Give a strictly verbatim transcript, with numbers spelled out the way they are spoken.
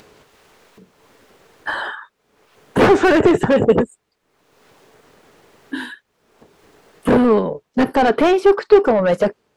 それです、それです。そう。だから転職とかもめちゃ